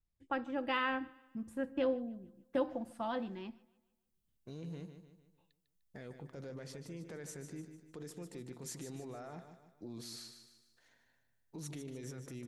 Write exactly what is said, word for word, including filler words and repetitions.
Pode jogar, não precisa ter o teu console, né? Uhum. É, o computador é bastante interessante por esse motivo, de conseguir emular os, os gamers antigos.